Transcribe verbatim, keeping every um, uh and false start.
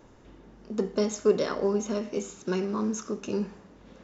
the best food that I always have is my mum's cooking